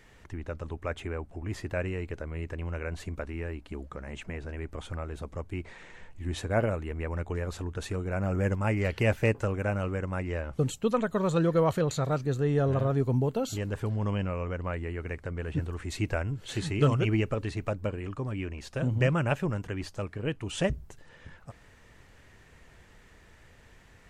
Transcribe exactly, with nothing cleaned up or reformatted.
activitat del doblatge i veu publicitària i que també tenim una gran simpatia i qui ho coneix més a nivell personal és el propi Lluís Segarra. Li enviava una cordial salutació al gran Albert Malla. Què ha fet el gran Albert Malla? Doncs tu te'n recordes d'allò que va fer el Serrat que es deia a la ràdio com botes? I han de fer un monument a l'Albert Malla, jo crec també la gent de l'ofici tant. Sí, sí, doncs on hi havia participat Barril com a guionista. Uh-huh. Vam anar a fer una entrevista al carrer Tosset